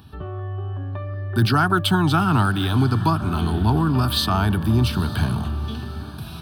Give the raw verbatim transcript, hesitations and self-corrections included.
The driver turns on R D M with a button on the lower left side of the instrument panel.